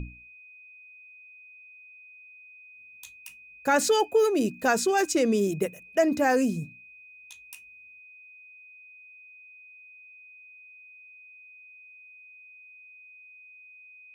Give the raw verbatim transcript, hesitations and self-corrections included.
Kasuwar Kurmi kasuwa ce mai daɗaɗɗen tarihi.